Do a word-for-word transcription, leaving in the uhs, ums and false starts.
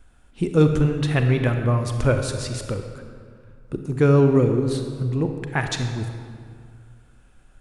He opened Henry Dunbar's purse as he spoke, but the girl rose and looked at him with